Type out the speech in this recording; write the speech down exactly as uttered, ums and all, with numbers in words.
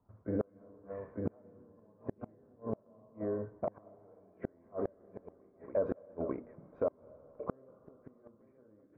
Here every week. So